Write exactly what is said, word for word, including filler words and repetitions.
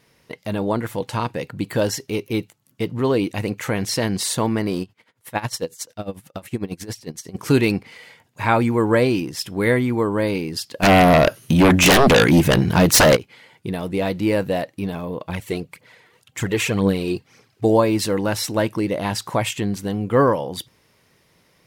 and a wonderful topic because it, it, it really, I think, transcends so many facets of, of human existence, including how you were raised, where you were raised, uh, your gender even, I'd say. You know, the idea that, you know, I think traditionally boys are less likely to ask questions than girls.